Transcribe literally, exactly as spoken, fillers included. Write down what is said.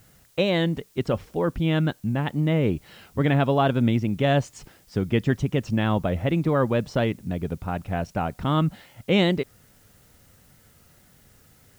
And it's a four p.m. matinee. We're going to have a lot of amazing guests, so get your tickets now by heading to our website, mega the podcast dot com. And